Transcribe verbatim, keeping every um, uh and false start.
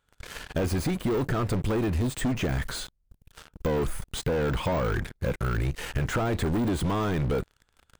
As Ezekiel contemplated his two jacks, both stared hard at Ernie and tried to read his mind, but